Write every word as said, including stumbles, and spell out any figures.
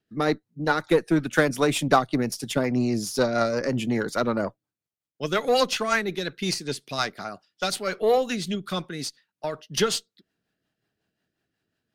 might not get through the translation documents to Chinese uh, engineers. I don't know. Well, they're all trying to get a piece of this pie, Kyle. That's why all these new companies are just